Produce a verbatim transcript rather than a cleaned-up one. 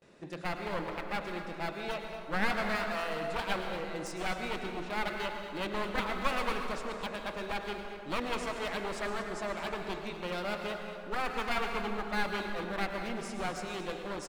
الانتخابية والمحطات الانتخابية، وهذا ما جعل انسيابية المشاركة، لأنه البعض ذهبوا للتصويت حقيقة لكن لم يستطيع أن يصوت بسبب عدم تجديد بياناته. وكذلك بالمقابل المراقبين السياسيين للقوى